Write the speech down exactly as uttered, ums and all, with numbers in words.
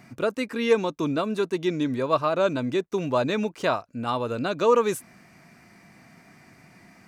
ಪ್ರತಿಕ್ರಿಯೆ ಮತ್ತು ನಮ್ ಜೊತೆಗಿನ್ ನಿಮ್ ವ್ಯವಹಾರ ನಮ್ಗೆ ತುಂಬಾನೇ ಮುಖ್ಯ, ನಾವದನ್ನ ಗೌರವಿಸ್.